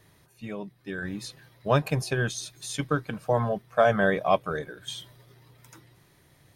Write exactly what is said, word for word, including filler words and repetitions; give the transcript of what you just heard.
Field theories, one considers superconformal primary operators.